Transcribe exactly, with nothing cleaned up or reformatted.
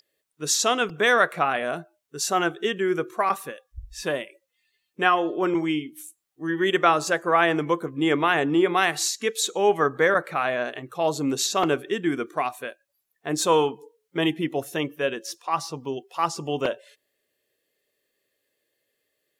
the son of Berechiah, the son of Iddo the prophet, saying. Now, when we, we read about Zechariah in the book of Nehemiah, Nehemiah skips over Berechiah and calls him the son of Iddo the prophet. And so many people think that it's possible, possible that